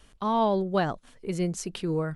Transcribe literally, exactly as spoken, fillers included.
All wealth is insecure.